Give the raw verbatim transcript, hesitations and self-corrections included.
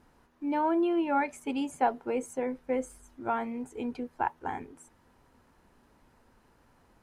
No New York City Subway service runs into Flatlands.